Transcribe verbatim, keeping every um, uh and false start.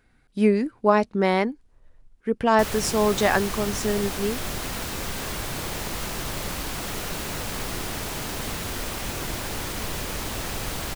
"You, white man?" replied the soldier unconcernedly.